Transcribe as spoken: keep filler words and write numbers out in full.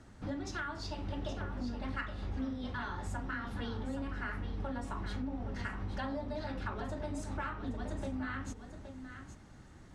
แล้วเมื่อเช้าเช็คแพ็กเกจของคุณนุชนะคะมีสปาฟรีด้วยนะคะคนละสองชั่วโมงค่ะก็เลือกได้เลยค่ะว่าจะเป็นสครับหรือว่าจะเป็นมาร์ค